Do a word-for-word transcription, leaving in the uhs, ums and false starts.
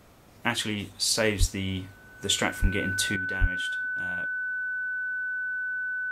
actually saves the, the Strat from getting too damaged. Uh,